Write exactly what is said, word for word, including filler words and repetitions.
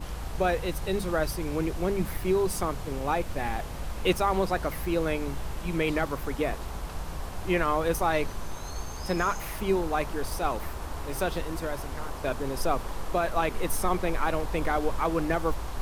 But it's interesting when you, when you feel something like that, it's almost like a feeling you may never forget. You know, it's like to not feel like yourself. It's such an interesting concept in itself. But like, it's something I don't think I will, I will never